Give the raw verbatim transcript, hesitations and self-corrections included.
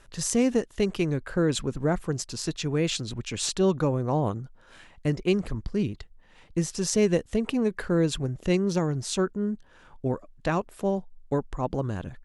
To say that thinking occurs with reference to situations which are still going on and incomplete is to say that thinking occurs when things are uncertain or doubtful or problematic.